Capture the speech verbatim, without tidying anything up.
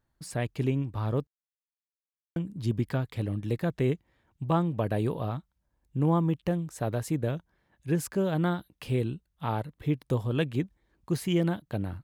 ᱥᱟᱭᱠᱞᱤᱝ ᱵᱷᱟᱨᱚᱛ ᱨᱮᱭᱟᱜ ᱡᱤᱵᱤᱠᱟ ᱠᱷᱮᱞᱳᱰ ᱞᱮᱠᱟᱛᱮ ᱵᱟᱝ ᱵᱟᱰᱟᱭᱚᱜᱼᱟ, ᱱᱚᱣᱟ ᱢᱤᱫᱴᱟᱝ ᱥᱟᱫᱟᱥᱤᱫᱟᱹ, ᱨᱟᱹᱥᱠᱟᱹ ᱟᱱᱟᱜ ᱠᱷᱮᱞ ᱟᱨ ᱯᱷᱤᱴ ᱫᱚᱦᱚ ᱞᱟᱹᱜᱤᱫ ᱠᱩᱥᱤᱭᱟᱱᱟᱜ ᱠᱟᱱᱟ ᱾